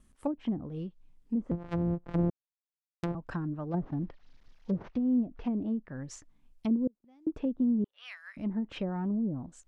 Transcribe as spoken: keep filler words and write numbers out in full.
Fortunately, Missus now convalescent, was staying at Ten Acres and was then taking the air in her chair on wheels.